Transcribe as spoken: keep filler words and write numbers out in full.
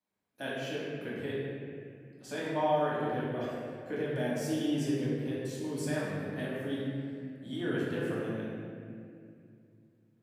That ship could hit a sandbar, it could hit ro could hit bad seas, it could hit smooth sailing, and every year is different, and